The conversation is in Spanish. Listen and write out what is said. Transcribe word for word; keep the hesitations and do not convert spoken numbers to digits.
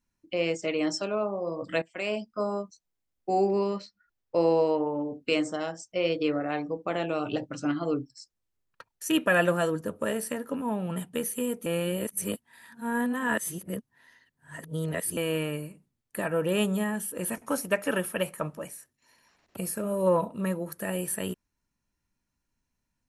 Eh, ¿serían solo refrescos, jugos o piensas eh, llevar algo para lo- las personas adultas? Sí, para los adultos puede ser como una especie de té, sí, ah, nada, así de harina, así de caroreñas, esas cositas que refrescan, pues. Eso me gusta esa idea.